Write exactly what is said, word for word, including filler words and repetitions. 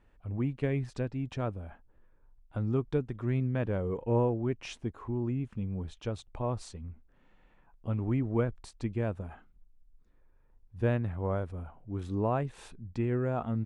and we gazed at each other, and looked at the green meadow o'er which the cool evening was just passing, and we wept together. Then, however, was life dearer unto